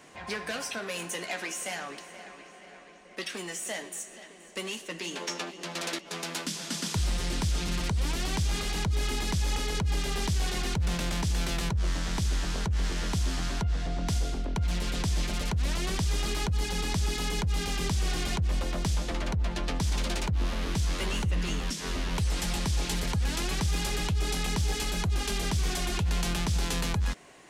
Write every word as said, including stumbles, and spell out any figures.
Your ghost remains in every sound, between the synths, beneath the beat.